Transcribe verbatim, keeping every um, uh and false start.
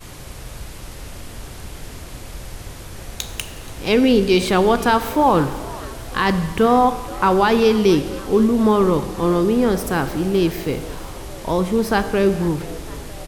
Erin Ìjẹ̀ṣà Waterfall, Àdó Àwáyé Lake, Olúmọ Rock, Ọ̀rànmíyàn Staff, Ilé-Ifẹ̀, Ọ̀ṣun Sacred Grove.